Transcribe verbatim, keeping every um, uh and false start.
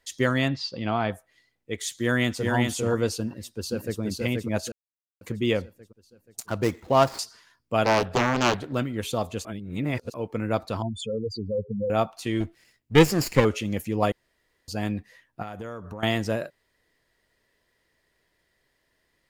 experience. You know, I've experienced in home service and specifically in painting. That's could be a a big plus. But uh, don't uh, limit yourself just on, you know, open it up to home services, open it up to business coaching if you like. And uh, there are brands that